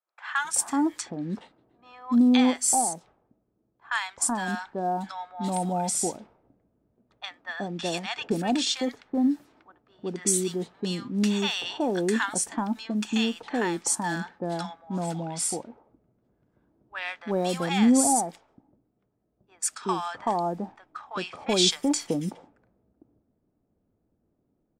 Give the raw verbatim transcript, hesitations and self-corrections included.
constant mu s times the normal force. And the kinetic friction would be the same mu k, a constant mu k times the normal force, where the mu s is called the coefficient